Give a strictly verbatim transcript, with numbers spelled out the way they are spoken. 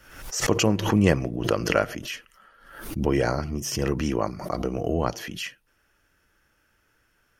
Z początku nie mógł tam trafić, bo ja nic nie robiłam, aby mu ułatwić.